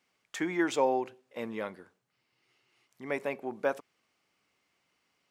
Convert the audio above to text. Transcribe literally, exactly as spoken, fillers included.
two years old and younger. You may think, well, Beth,